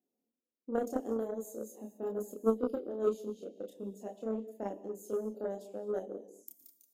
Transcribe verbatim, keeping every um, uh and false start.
Meta-analyses have found a significant relationship between saturated fat and serum cholesterol levels.